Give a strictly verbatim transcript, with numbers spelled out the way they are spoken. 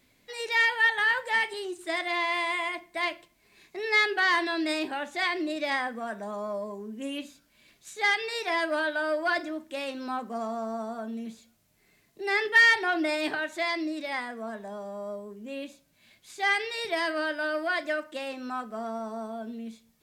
Mire valahogy így szerettek, nem bánom néha semmire való is, semmire való vagyok én magam is. Nem bánom néha semmire való is, semmire való vagyok én magam is.